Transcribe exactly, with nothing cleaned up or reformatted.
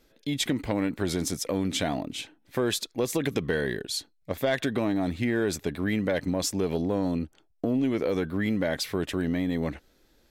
Each component presents its own challenge. First, let's look at the barriers. A factor going on here is that the greenback must live alone, only with other greenbacks for it to remain a one.